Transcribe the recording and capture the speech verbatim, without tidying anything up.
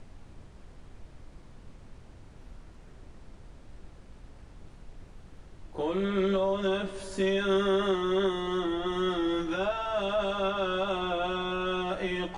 كل نفس ذائقة